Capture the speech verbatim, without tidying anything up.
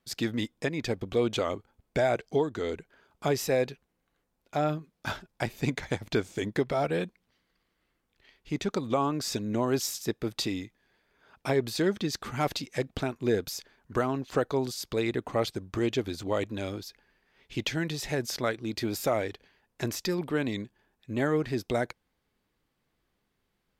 give me any type of blowjob, bad or good, I said, um, I think I have to think about it. He took a long, sonorous sip of tea. I observed his crafty eggplant lips, brown freckles splayed across the bridge of his wide nose. He turned his head slightly to his side, and still grinning, narrowed his black